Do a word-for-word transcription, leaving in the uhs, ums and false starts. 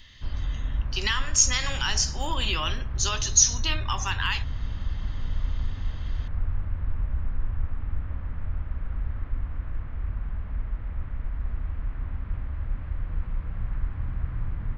Die Namensnennung als Orion sollte zudem auf ein eigenes